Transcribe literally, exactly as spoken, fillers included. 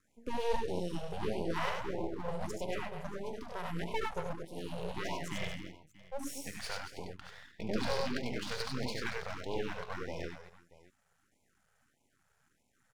pero vamos a tener algún momento para manejarlo, porque exacto. Entonces, lo que ustedes mencionan tanto la calidad